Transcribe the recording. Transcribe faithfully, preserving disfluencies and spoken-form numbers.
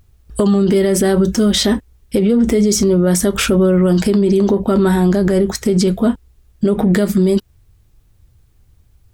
Omu mbeera za butosha, eby'obutegyeki nibibaasa kushobororwa nk'emiringo oku amahanga garikutegyekwa n'oku gavumenti